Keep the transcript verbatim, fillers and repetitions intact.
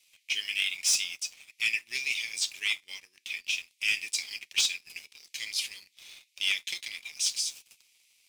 germinating seeds, and it really has great water retention, and it's one hundred percent renewable. It comes from the uh, coconut husks.